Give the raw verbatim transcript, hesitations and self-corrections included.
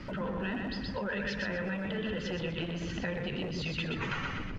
programs or experimental facilities at the Institute.